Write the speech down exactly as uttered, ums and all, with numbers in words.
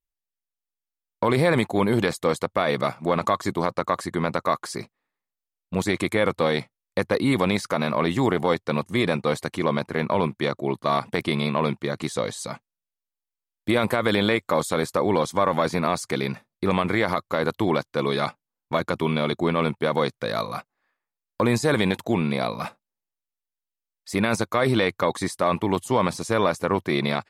Oli helmikuun yhdestoista päivä vuonna kaksituhattakaksikymmentäkaksi. Musiikki kertoi, että Iivo Niskanen oli juuri voittanut viidentoista kilometrin olympiakultaa Pekingin olympiakisoissa. Pian kävelin leikkaussalista ulos varovaisin askelin, ilman riehakkaita tuuletteluja, vaikka tunne oli kuin olympiavoittajalla. Olin selvinnyt kunnialla. Sinänsä kaihileikkauksista on tullut Suomessa sellaista rutiinia,